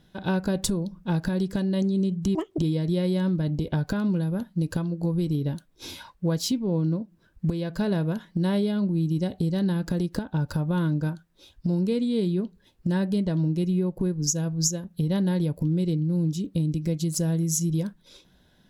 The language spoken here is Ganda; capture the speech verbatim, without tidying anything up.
akato akaali kannannyini ddiba lye yali ayambadde akaamulaba ne kamugoberera. Wakibe ono bwe yakalaba n'ayanguyirira era n'akaleka akabanga. Mu ngeri eyo n'agenda mu ngeri y'okwebuzaabuza era n'alya ku mmere ennungi endiga gye zaali zirya